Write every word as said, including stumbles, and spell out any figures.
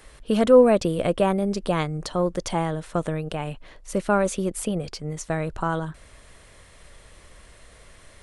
He had already again and again told the tale of Fotheringay, so far as he had seen it in this very parlour.